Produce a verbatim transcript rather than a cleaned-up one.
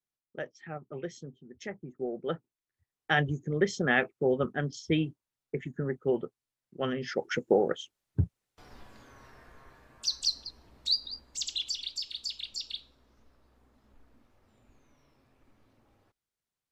let's have a listen to the Cecchi's warbler, and you can listen out for them and see if you can record one in Shropshire for us.